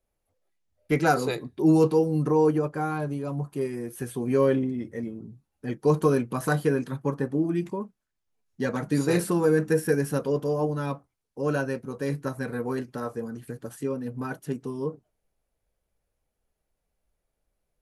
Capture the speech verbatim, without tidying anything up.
Que claro, Sí, hubo todo un rollo acá, digamos que se subió el, el, el costo del pasaje del transporte público y a partir de sí, eso obviamente se desató toda una ola de protestas, de revueltas, de manifestaciones, marcha y todo.